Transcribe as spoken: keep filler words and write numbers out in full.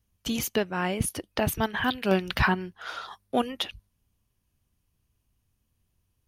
Dies beweist, dass man handeln kann und